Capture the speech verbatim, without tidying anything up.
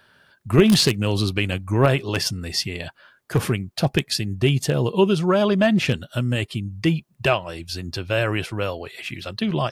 Green Signals has been a great listen this year, covering topics in detail that others rarely mention and making deep dives into various railway issues. I do like